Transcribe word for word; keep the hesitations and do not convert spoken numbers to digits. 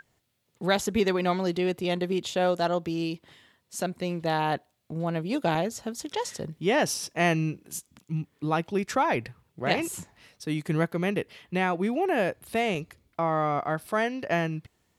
recipe that we normally do at the end of each show. That'll be something that one of you guys have suggested. Yes, and likely tried, right? Yes. So you can recommend it. Now, we want to thank our our friend and